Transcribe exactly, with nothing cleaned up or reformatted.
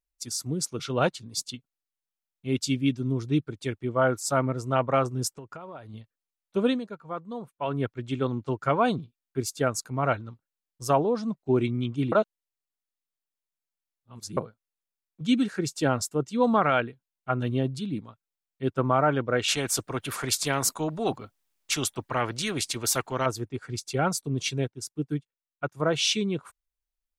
смысла, желательности. Эти виды нужды претерпевают самые разнообразные истолкования, в то время как в одном вполне определенном толковании, христианско-моральном, заложен корень нигилизма. Гибель христианства от его морали, она неотделима. Эта мораль обращается против христианского Бога. Чувство правдивости, высоко развитое христианство, начинает испытывать отвращение к